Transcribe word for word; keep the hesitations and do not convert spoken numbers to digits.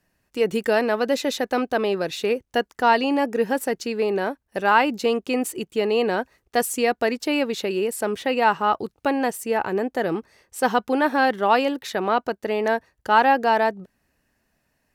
नवदशाधिक नवदशशतं तमे वर्षे तत्कालीनगृहसचिवेन रॉय जेन्किन्स् इत्यनेन तस्य परिचयविषये संशयाः उत्पन्नस्य अनन्तरं सः पुनः रॉयल क्षमापत्रेण कारागारात् बहिष्कृतः।